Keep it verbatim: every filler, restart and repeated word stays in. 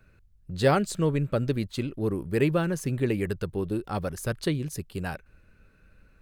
John ஸ்னோவின் பந்துவீச்சில் ஒரு விரைவான சிங்கிளை எடுத்தபோது அவர் சர்ச்சையில் சிக்கினார்.